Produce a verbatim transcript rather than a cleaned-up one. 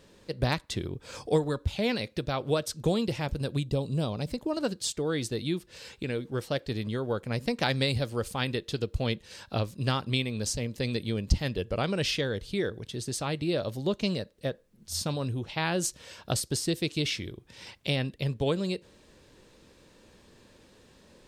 get back to, or we're panicked about what's going to happen that we don't know. And I think one of the stories that you've, you know, reflected in your work, and I think I may have refined it to the point of not meaning the same thing that you intended, but I'm going to share it here, which is this idea of looking at, at someone who has a specific issue and, and boiling it